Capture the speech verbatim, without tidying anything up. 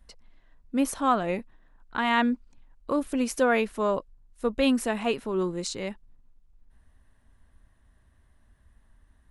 Miss Harlow, I am awfully sorry for, for being so hateful all this year.